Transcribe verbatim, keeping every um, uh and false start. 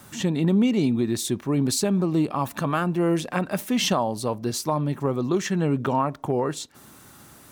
In a meeting with the Supreme Assembly of Commanders and officials of the Islamic Revolutionary Guard Corps,